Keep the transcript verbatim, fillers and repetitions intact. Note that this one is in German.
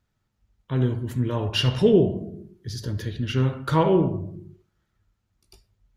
Alle rufen laut Chapeau, es ist ein technischer K O